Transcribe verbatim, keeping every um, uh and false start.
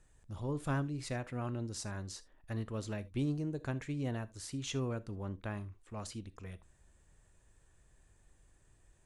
The whole family sat around on the sands, and it was like being in the country and at the seashore at the one time, Flossie declared.